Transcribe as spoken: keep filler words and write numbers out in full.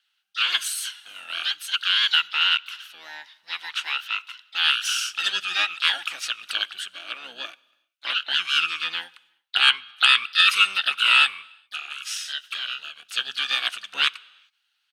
Yes. Alright. Once again, I'm back for river traffic. Nice. And then we'll do that, and Eric has something to talk to us about. I don't know what. Are, are you eating again, Eric? I'm, I'm eating again. Nice. Gotta love it. So we'll do that after the break.